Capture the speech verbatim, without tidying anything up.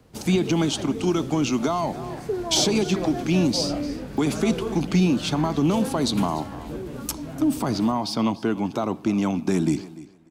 Via de uma estrutura conjugal cheia de cupins. O efeito cupim, chamado não faz mal. Não faz mal se eu não perguntar a opinião dele.